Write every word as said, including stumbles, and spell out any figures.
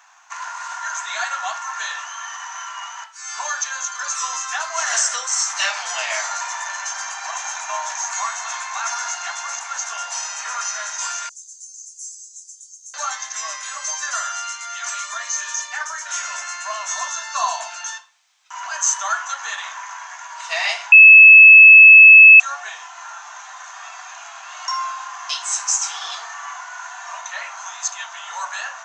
Here's the item up for bid. Gorgeous crystal stemware. Crystal stemware. What we call sparkling, glamorous Empress crystal. Pure translucent. Lunch to a beautiful dinner. Beauty graces every meal from Rosenthal. Let's start the bidding. Okay. Your bid. eight sixteen. Okay, please give me your bid.